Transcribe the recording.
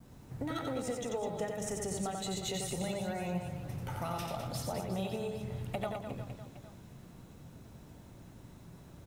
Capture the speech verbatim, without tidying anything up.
not residual deficits as much as just lingering problems. Like maybe, I don't,